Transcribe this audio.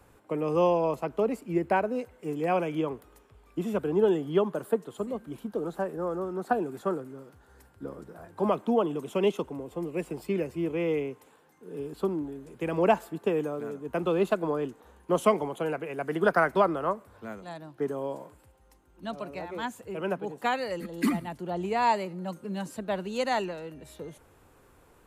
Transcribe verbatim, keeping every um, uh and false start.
con los dos actores y de tarde eh, le daban al guión. Y ellos aprendieron el guión perfecto. Son dos viejitos que no saben, no, no, no saben lo que son, lo, lo, lo, cómo actúan y lo que son ellos, como son re sensibles, así, re... Eh, son, te enamorás, ¿viste? De, lo, claro. de, de tanto de ella como de él. No son como son en la, en la película, están actuando, ¿no? Claro. claro. Pero... No, porque además eh, buscar la naturalidad, de no, no se perdiera... Lo, su,